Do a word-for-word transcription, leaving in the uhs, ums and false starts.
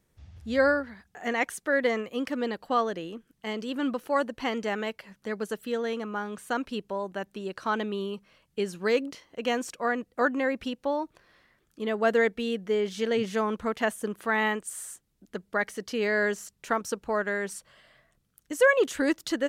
You're an expert in income inequality, and even before the pandemic, there was a feeling among some people that the economy is rigged against or- ordinary people. You know, whether it be the Gilets jaunes protests in France, the Brexiteers, Trump supporters. Is there any truth to